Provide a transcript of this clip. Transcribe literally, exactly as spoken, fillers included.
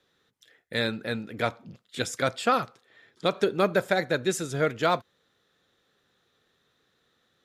and and got just got shot. Not the, not the fact that this is her job.